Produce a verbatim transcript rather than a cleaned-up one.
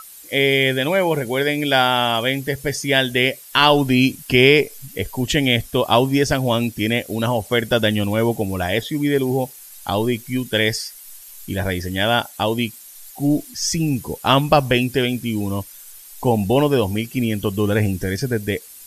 Eh, de nuevo, recuerden la venta especial de Audi, que escuchen esto, Audi de San Juan tiene unas ofertas de año nuevo como la S U V de lujo Audi Q tres y la rediseñada Audi Q cinco, ambas veinte veintiuno con bonos de dos mil quinientos dólares e intereses desde